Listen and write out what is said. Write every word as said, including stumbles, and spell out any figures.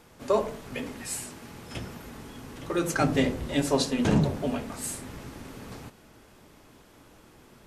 と便利です。これを使って演奏してみたいと思います。